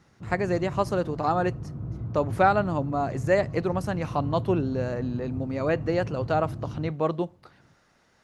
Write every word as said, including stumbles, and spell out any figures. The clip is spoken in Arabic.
حاجه زي دي حصلت واتعملت. طب وفعلا هم ازاي قدروا مثلا يحنطوا المومياوات ديت؟ لو تعرف التحنيط برضو